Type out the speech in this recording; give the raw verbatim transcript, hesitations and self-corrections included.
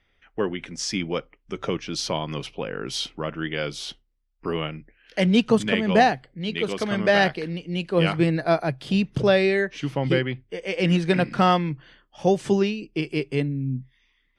where we can see what the coaches saw in those players. Rodriguez, Bruin. And Nico's Nagel. coming back. Nico's, Nico's coming, coming back. back. And Nico yeah. has been a, a key player. Shoe phone, he, baby. And he's going to come, hopefully, in